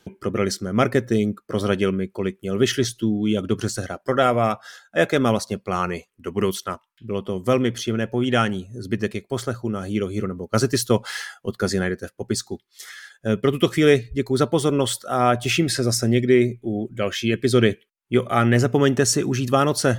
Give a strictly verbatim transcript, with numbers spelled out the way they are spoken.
Probrali jsme marketing, prozradil mi, kolik měl wishlistů, jak dobře se hra prodává a jaké má vlastně plány do budoucna. Bylo to velmi příjemné povídání, zbytek je k poslechu na Hero Hero nebo Gazetisto, odkazy najdete v popisku. Pro tuto chvíli děkuji za pozornost a těším se zase někdy u další epizody. Jo a nezapomeňte si užít Vánoce,